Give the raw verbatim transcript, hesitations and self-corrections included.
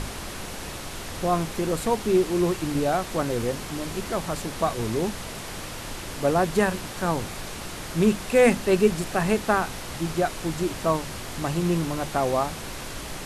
Huang filosofi uluh India kuan ewen mun ikau hasupa uluh belajar ikau mikeh tege jitaheta dijak puji ikau mahining mengetawa